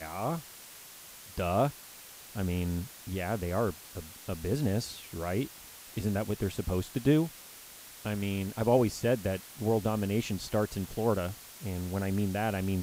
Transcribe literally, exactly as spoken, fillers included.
Yeah. Duh. I mean, yeah, they are a, a business, right? Isn't that what they're supposed to do? I mean, I've always said that world domination starts in Florida. And when I mean that, I mean